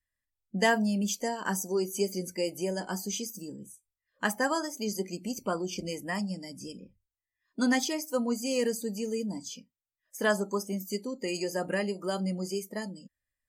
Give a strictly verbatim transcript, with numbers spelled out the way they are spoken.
Давняя мечта освоить сестринское дело осуществилась. Оставалось лишь закрепить полученные знания на деле. Но начальство музея рассудило иначе. Сразу после института ее забрали в главный музей страны.